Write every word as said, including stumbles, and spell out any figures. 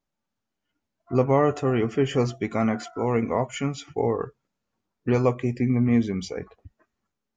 Laboratory officials began exploring options for relocating the museum site.